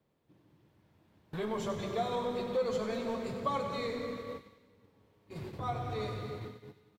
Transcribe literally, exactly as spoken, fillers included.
Lo hemos aplicado en todos los organismos, es parte, es parte